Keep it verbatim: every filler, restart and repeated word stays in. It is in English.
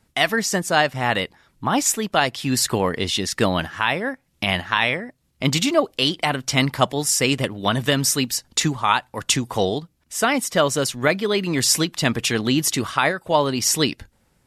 Ever since I've had it, my Sleep I Q score is just going higher and higher. And did you know eight out of ten couples say that one of them sleeps too hot or too cold? Science tells us regulating your sleep temperature leads to higher quality sleep.